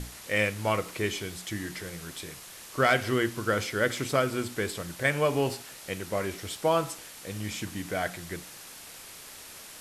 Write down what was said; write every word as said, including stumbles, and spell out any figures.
and modifications to your training routine. Gradually progress your exercises based on your pain levels and your body's response, and you should be back in good